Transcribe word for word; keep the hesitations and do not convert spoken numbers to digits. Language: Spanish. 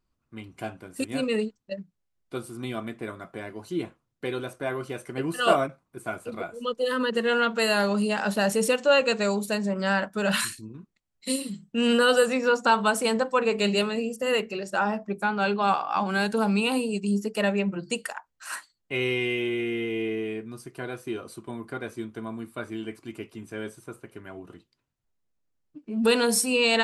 Me encanta Sí, sí, enseñar. me dijiste. Entonces me iba a meter a una pedagogía, pero las pedagogías que me Pero, gustaban estaban ¿y tú cerradas. cómo te vas a meter en una pedagogía? O sea, sí es cierto de que te gusta enseñar, pero Ujú. no sé si sos tan paciente porque aquel día me dijiste de que le estabas explicando algo a, a una de tus amigas y dijiste que era bien brutica. Eh, no sé qué habrá sido. Supongo que habrá sido un tema muy fácil. Le expliqué quince veces hasta que me aburrí. Bueno, sí, era